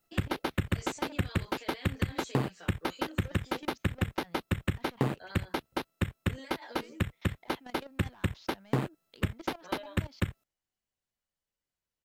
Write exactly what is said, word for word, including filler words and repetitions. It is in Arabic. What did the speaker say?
السينما والكلام ده مش هينفع، روحي له في بس وقت. في مصيبة تانية آخر حاجة. اه لا قولي. احنا جبنا العفش تمام، يعني لسه ما اه استلمناش